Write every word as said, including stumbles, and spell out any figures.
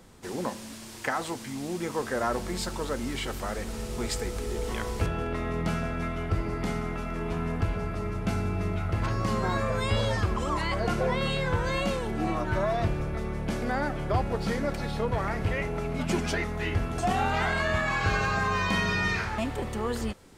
E uno, caso più unico che raro, pensa cosa riesce a fare questa epidemia. Dopo cena ci sono anche i ciuccetti. Niente tosi.